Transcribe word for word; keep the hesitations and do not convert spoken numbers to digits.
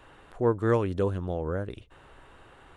Poor girl, you know him already.